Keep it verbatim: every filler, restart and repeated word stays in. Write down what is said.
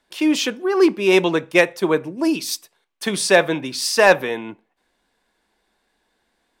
Q should really be able to get to at least two seventy-seven